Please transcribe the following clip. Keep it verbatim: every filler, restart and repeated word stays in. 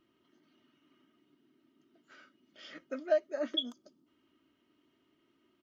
The fact that